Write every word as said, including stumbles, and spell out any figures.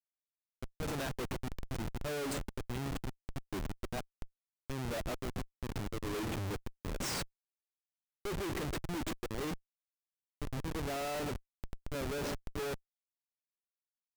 If we continue today, moving on, the rest of